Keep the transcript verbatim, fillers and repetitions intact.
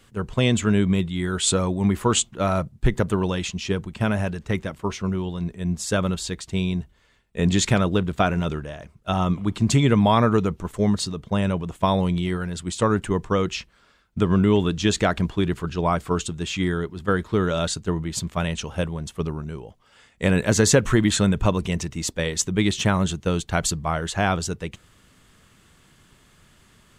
Their plans renew mid-year, so when we first uh, picked up the relationship, we kind of had to take that first renewal in, in seven of sixteen and just kind of live to fight another day. Um, we continue to monitor the performance of the plan over the following year, and as we started to approach the renewal that just got completed for July first of this year, it was very clear to us that there would be some financial headwinds for the renewal. And as I said previously in the public entity space, the biggest challenge that those types of buyers have is that they